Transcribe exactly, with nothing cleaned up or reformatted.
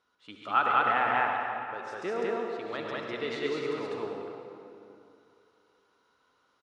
She thought it bad, but still, she went and did as she was told.